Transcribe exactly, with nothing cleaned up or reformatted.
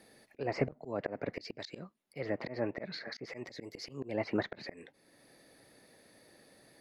La seva quota de participació és de tres enters a sis-centes vint-i-cinc mil·lèsimes per cent.